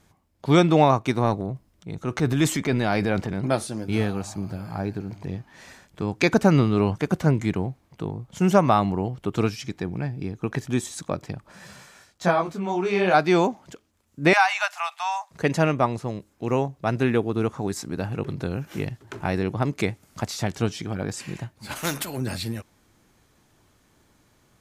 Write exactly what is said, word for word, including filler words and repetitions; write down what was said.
구연동화 같기도 하고 예, 그렇게 들릴 수 있겠네요. 아이들한테는. 맞습니다. 예, 그렇습니다. 아이들은 네. 또 깨끗한 눈으로 깨끗한 귀로 또 순수한 마음으로 또 들어주시기 때문에 예, 그렇게 들릴 수 있을 것 같아요. 자, 아무튼 뭐 우리 라디오 내 아이가 들어도 괜찮은 방송으로 만들려고 노력하고 있습니다. 여러분들 예, 아이들과 함께 같이 잘 들어주시기 바라겠습니다. 저는 조금 자신이 없